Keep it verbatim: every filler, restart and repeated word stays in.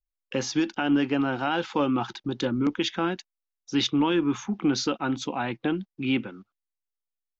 Es wird eine Generalvollmacht mit der Möglichkeit, sich neue Befugnisse anzueignen, geben.